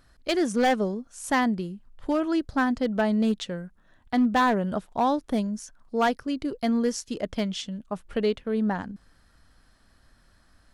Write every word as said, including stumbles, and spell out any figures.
It is level, sandy, poorly planted by nature, and barren of all things likely to enlist the attention of predatory man.